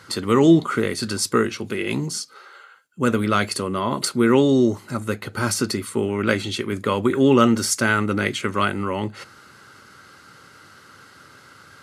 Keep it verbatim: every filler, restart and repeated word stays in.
We're all created as spiritual beings, whether we like it or not. We all have the capacity for relationship with God. We all understand the nature of right and wrong.